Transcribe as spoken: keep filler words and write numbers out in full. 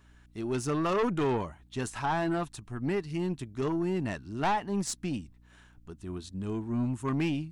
It was a low door, just high enough to permit him to go in at lightning speed, but there was no room for me.